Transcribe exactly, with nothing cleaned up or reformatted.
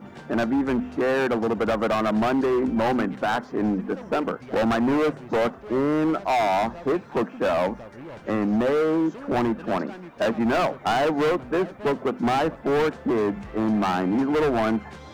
And I've even shared a little bit of it on a Monday Moment back in December. Well, my newest book, In Awe, hits bookshelves in May twenty twenty. As you know, I wrote this book with my four kids in mind. These little ones